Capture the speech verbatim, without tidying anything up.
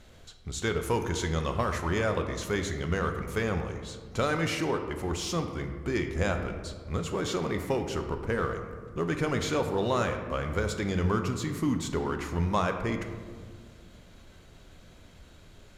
Instead of focusing on the harsh realities facing American families, time is short before something big happens, and that's why so many folks are preparing. They're becoming self-reliant by investing in emergency food storage from My Patriot.